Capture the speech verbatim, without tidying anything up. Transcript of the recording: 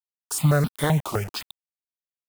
X-Men Anchorage.